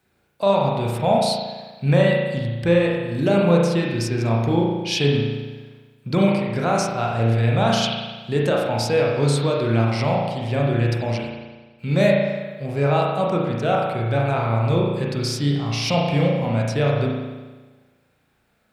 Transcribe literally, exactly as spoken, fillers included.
hors de France, mais il paie la moitié de ses impôts chez nous. Donc, grâce à L V M H, l'État français reçoit de l'argent qui vient de l'étranger. Mais on verra un peu plus tard que Bernard Arnault est aussi un champion en matière de